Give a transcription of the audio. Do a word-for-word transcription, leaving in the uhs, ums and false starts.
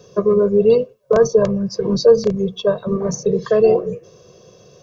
abo babiri bazamutse umusozi bica abo basirikare